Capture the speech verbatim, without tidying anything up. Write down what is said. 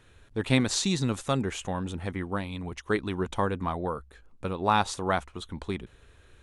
There came a season of thunderstorms and heavy rain, which greatly retarded my work, but at last the raft was completed.